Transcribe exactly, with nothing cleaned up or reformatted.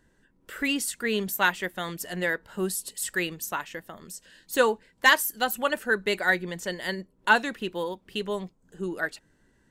pre-Scream slasher films and there are post-Scream slasher films. So that's that's one of her big arguments, and, and other people, people who are